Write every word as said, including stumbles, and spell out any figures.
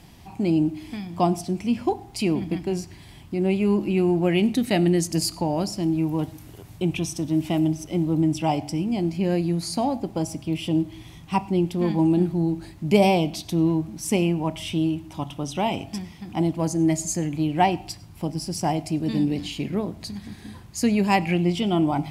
happening hmm. constantly hooked you, mm-hmm. because you know you you were into feminist discourse and you were interested in feminist in women's writing, and here you saw the persecution happening to mm-hmm. a woman who dared to say what she thought was right, mm-hmm. and it wasn't necessarily right for the society within mm-hmm. which she wrote. Mm-hmm. So you had religion on one hand.